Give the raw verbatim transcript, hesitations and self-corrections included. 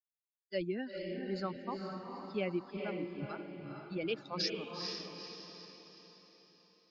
D'ailleurs, mes enfants, qui avaient pris part au combat, y allaient franchement.